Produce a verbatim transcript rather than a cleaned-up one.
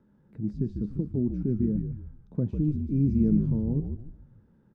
consists of football trivia questions, easy and hard.